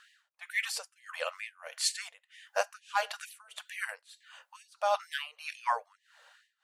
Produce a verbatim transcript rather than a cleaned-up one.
The greatest authority on meteorites stated that the height of the first appearance was about ninety R one.